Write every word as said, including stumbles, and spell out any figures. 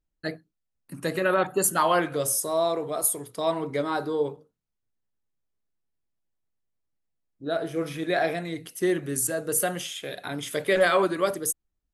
انت كده بقى بتسمع وائل جسار وبقى سلطان والجماعه دول. لا جورج ليه اغاني كتير بالذات، بس انا مش انا مش فاكرها قوي دلوقتي بس.